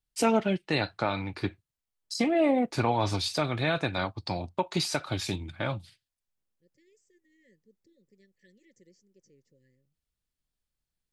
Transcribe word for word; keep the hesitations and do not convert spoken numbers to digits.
시작을 할 때 약간 그 팀에 들어가서 시작을 해야 되나요? 보통 어떻게 시작할 수 있나요? 어, 테니스는 보통 그냥 강의를 들으시는 게 제일 좋아요.